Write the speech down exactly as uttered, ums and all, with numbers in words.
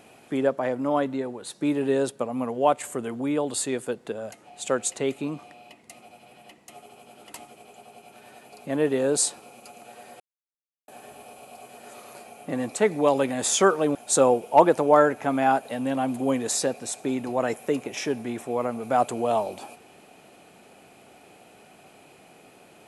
speed up. I have no idea what speed it is, but I'm going to watch for the wheel to see if it uh, starts taking. And it is. And in TIG welding, I certainly, so I'll get the wire to come out, and then I'm going to set the speed to what I think it should be for what I'm about to weld.